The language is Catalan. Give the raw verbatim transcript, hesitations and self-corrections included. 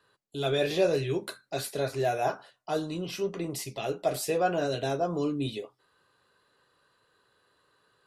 La Verge de Lluc es traslladà al nínxol principal per ser venerada molt millor.